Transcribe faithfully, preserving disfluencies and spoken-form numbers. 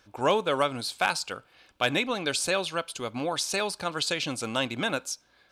grow their revenues faster by enabling their sales reps to have more sales conversations in ninety minutes,